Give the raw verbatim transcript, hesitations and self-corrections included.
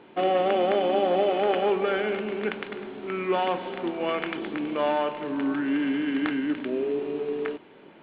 Fallen, lost ones not reborn.